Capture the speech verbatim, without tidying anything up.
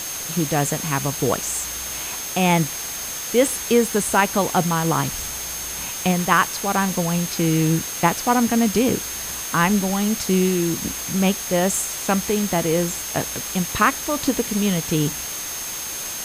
who doesn't have a voice. And this is the cycle of my life. And that's what I'm going to, that's what I'm going to do. I'm going to make this something that is uh, impactful to the community